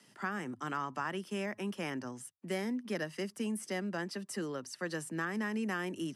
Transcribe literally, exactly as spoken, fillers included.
Prime on all body care and candles. Then get a fifteen stem bunch of tulips for just nine ninety-nine each